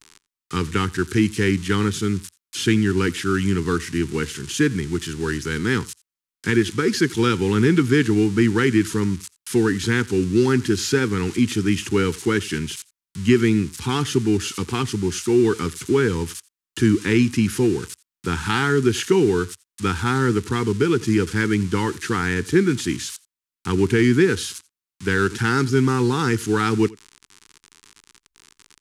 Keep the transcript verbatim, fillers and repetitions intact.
of Doctor P K Jonasson, Senior Lecturer, University of Western Sydney, which is where he's at now. At its basic level, an individual will be rated from, for example, one to seven on each of these twelve questions, giving possible a possible score of twelve to eighty-four. The higher the score, the higher the probability of having dark triad tendencies. I will tell you this, there are times in my life where I would